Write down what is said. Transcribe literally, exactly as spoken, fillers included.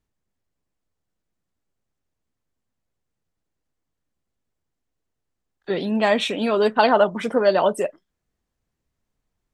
对，应该是因为我对卡里卡特不是特别了解。